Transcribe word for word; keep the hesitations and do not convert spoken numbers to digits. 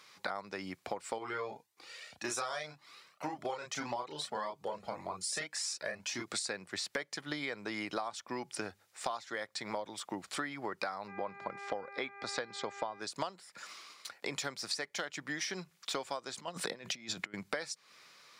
down the portfolio design. Group one and two models were up one point one six and two percent respectively, and the last group, the fast-reacting models, Group three, were down one point four eight percent so far this month. In terms of sector attribution, so far this month, energies are doing best.